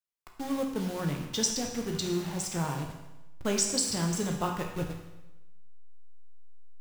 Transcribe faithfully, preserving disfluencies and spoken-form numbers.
Cool of the morning, just after the dew has dried, place the stems in a bucket with